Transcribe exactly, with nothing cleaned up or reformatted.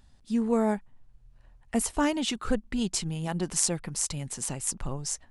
You were as fine as you could be to me under the circumstances, I suppose.